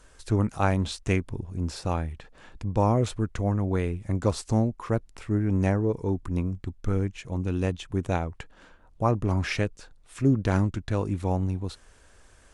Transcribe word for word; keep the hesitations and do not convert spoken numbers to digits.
to an iron staple inside. The bars were torn away, and Gaston crept through the narrow opening to perch on the ledge without, while Blanchette flew down to tell Yvonne he was